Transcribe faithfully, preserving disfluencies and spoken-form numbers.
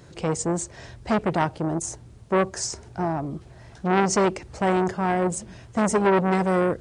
cases, paper documents, books, um, music, playing cards, things that you would never